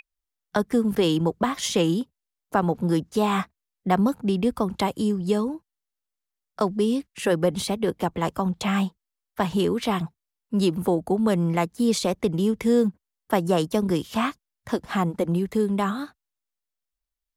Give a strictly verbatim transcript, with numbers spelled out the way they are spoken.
ở cương vị một bác sĩ và một người cha đã mất đi đứa con trai yêu dấu. Ông biết rồi mình sẽ được gặp lại con trai và hiểu rằng nhiệm vụ của mình là chia sẻ tình yêu thương và dạy cho người khác thực hành tình yêu thương đó.